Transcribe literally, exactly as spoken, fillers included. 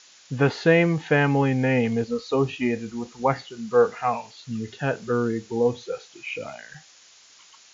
The same family name is associated with Weston Burt House, near Tetbury, Gloucestershire.